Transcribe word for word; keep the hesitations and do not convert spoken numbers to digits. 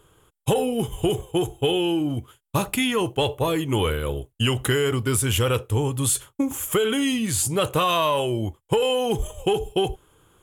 Ho, ho, ho, ho! Aqui é o Papai Noel e eu quero desejar a todos um Feliz Natal! Ho, ho, ho!